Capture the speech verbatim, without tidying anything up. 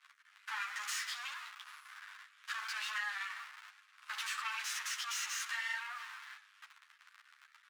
politický, protože ať už komunistický systém